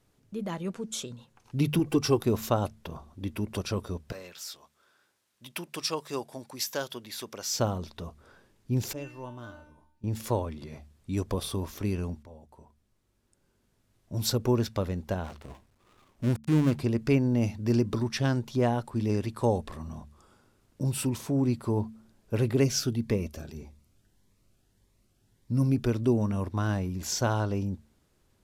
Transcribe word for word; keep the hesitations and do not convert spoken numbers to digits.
di Dario Puccini. Di tutto ciò che ho fatto, di tutto ciò che ho perso, di tutto ciò che ho conquistato di soprassalto, in ferro amaro, in foglie, io posso offrire un poco. Un sapore spaventato, un fiume che le penne delle brucianti aquile ricoprono, un sulfurico regresso di petali. Non mi perdona ormai il sale in